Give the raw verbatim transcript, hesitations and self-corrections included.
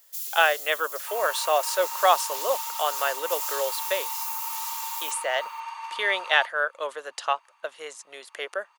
I never before saw so cross a look on my little girl's face, he said, peering at her over the top of his newspaper.